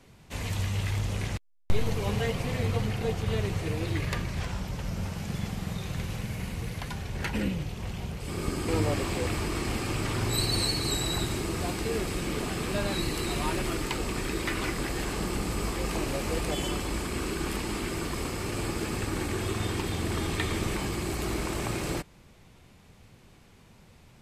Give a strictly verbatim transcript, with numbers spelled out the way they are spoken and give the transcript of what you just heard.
వంద ఇచ్చారు, ఇంకా ముప్పై చిల్లర ఇచ్చారు వెళ్ళి.